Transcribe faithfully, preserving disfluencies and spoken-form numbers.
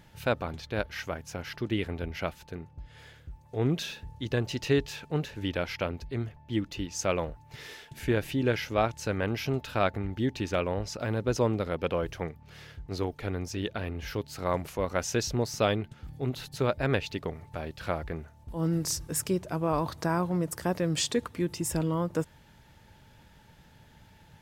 Verband der Schweizer Studierendenschaften. Und Identität und Widerstand im Beauty-Salon. Für viele schwarze Menschen tragen Beauty-Salons eine besondere Bedeutung. So können sie ein Schutzraum vor Rassismus sein und zur Ermächtigung beitragen. Und es geht aber auch darum, jetzt gerade im Stück Beauty-Salon, dass